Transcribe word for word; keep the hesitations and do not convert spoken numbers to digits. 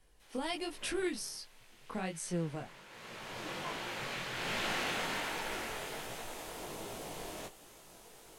"Flag of truce!" cried Silver.